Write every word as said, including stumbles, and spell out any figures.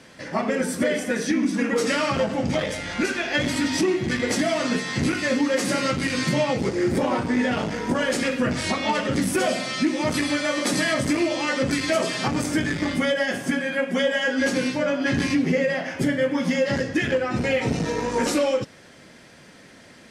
I'm in a space that's usually regarded for waste. Look at ancient truth, regardless. Look at who they telling me to fall with. Far me out, brand different. I'm arguably so. You argue with other parents, do arguably no. I'm a fit it from where that fit it and where that living. For the living, you hear that, pin it, well, yeah, that did it, I mean. It's all.